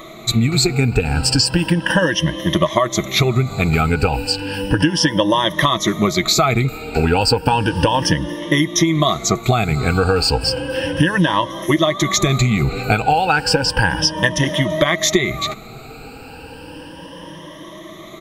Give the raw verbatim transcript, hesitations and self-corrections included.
music and dance to speak encouragement into the hearts of children and young adults. Producing the live concert was exciting, but we also found it daunting. eighteen months of planning and rehearsals. Here and now, we'd like to extend to you an all-access pass and take you backstage